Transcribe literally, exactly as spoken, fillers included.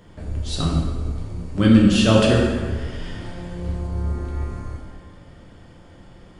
some women's shelter.